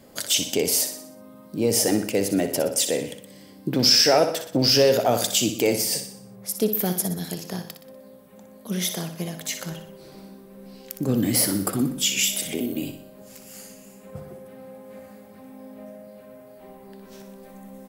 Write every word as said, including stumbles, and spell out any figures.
Աղջիկես, ես եմ քեզ մեծացրել, դու շատ ուժեղ աղջիկ ես։ Ստիպված եմ եղել տատ, ուրիշ տարբերակ չկար։ Գոնես անգամ ճիշտ լինի։